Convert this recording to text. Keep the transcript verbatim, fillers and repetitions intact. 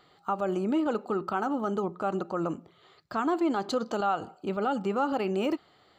அவள் இமைகளுக்குள் கனவு வந்து உட்கார்ந்து கொள்ளும். கனவின் அச்சுறுத்தலால் இவளால் திவாகரை நேர்